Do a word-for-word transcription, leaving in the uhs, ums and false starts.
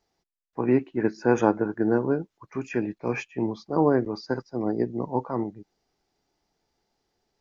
Powieki rycerza drgnęły, uczucie litości musnęło jego serce na jedno okamgnięcie.